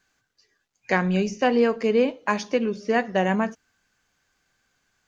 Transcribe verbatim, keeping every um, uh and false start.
Kamioizaleok ere aste luzeak daramatzagu.